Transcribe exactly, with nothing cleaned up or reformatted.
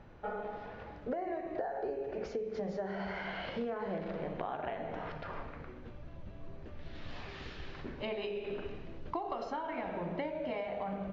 Venyttää pitkiksi itsensä ja hetken vaan rentoutuu. Eli koko sarjan kun tekee, on